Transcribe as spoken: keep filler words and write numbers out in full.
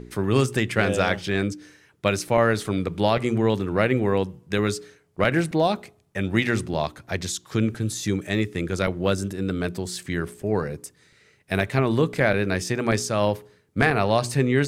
for real estate transactions. Yeah. But as far as from the blogging world and the writing world, there was writer's block and reader's block. I just couldn't consume anything because I wasn't in the mental sphere for it. And I kind of look at it and I say to myself, man, I lost ten years